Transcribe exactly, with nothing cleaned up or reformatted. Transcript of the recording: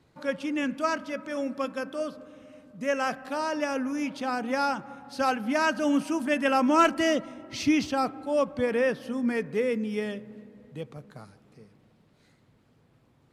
Că cine întoarce pe un păcătos de la calea lui cea rea, salvează un suflet de la moarte și își acopere sumedenie de păcat.